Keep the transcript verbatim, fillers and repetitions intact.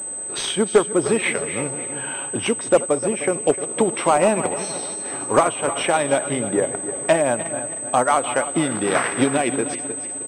superposition, juxtaposition of two triangles, Russia, China, India, and Russia, India, United States.